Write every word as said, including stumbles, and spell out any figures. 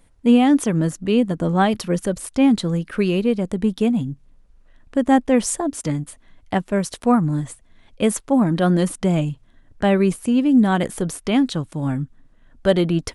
the answer must be that the lights were substantially created at the beginning, but that their substance, at first formless, is formed on this day by receiving not its substantial form, but an eternal